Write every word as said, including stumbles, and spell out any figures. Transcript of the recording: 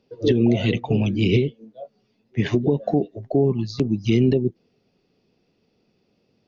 by'umwihariko mu gihe bivugwa ko ubworozi bugenda